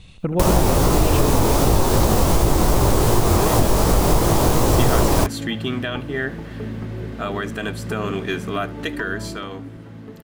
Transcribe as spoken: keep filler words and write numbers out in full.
But what is See how it's kind of streaking down here? Uh, whereas Den of Stone is a lot thicker, so